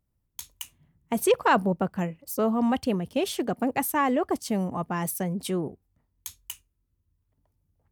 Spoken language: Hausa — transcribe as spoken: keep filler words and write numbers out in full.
Atiku Abubakar, tsohon mataimakin shugaban ƙasa lokacin Obasanjo.